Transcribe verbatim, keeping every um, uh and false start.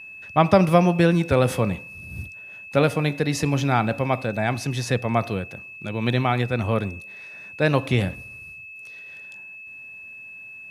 Mám tam dva mobilní telefony. Telefony, který si možná nepamatujete. Já myslím, že si je pamatujete. Nebo minimálně ten horní. To je Nokia.